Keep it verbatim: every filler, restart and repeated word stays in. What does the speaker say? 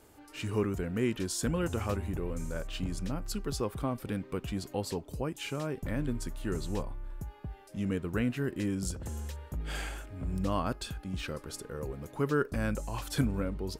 Shihoru, their mage, is similar to Haruhiro in that she's not super self-confident, but she's also quite shy and insecure as well. Yume the ranger is not the sharpest arrow in the quiver and often rambles